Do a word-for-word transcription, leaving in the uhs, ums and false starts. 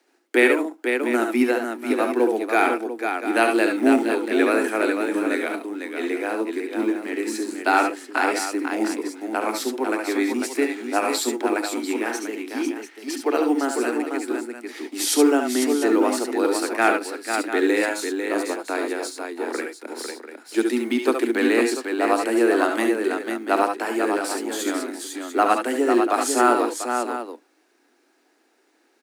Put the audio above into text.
Pero, pero una vida que va a provocar y darle al mundo, que le va a dejar al mundo un legado, el legado que tú le mereces dar a este mundo. La razón por la que viniste, la razón por la que llegaste aquí, es por algo más grande que tú. Y solamente lo vas a poder sacar si peleas las batallas correctas. Yo te invito a que pelees la batalla de la mente, la batalla de las emociones, la batalla del pasado.